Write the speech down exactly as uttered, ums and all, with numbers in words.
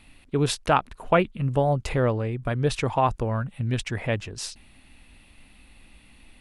It was stopped quite involuntarily by Mister Hawthorne and Mister Hedges.